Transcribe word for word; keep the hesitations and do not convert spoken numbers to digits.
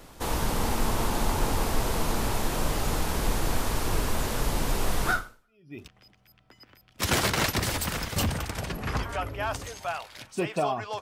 Easy. You've got gas inbound. Safe zone relocated.